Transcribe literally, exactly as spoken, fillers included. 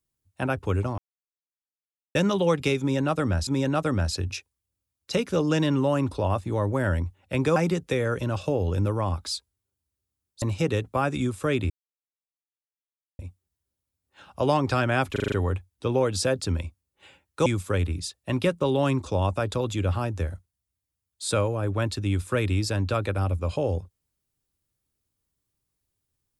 And I put it on. Then the Lord gave me another, mes- me another message. Take the linen loincloth you are wearing and go hide it there in a hole in the rocks, and hid it by the Euphrates. A long time afterward, the Lord said to me, Go to the Euphrates and get the loincloth I told you to hide there. So I went to the Euphrates and dug it out of the hole.